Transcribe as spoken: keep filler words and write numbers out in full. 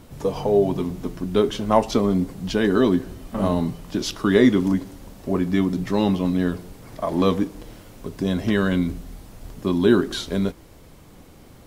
the whole the, the production. I was telling Jay earlier, um, just creatively, what he did with the drums on there, I love it. But then hearing the lyrics and the